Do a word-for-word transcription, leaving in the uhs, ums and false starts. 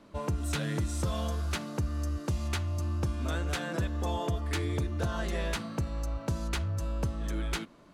Цей сон мене не покидає.